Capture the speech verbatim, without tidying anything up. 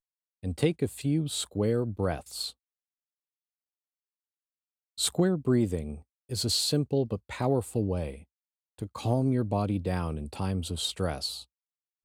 and take a few square breaths. Square breathing is a simple but powerful way to calm your body down in times of stress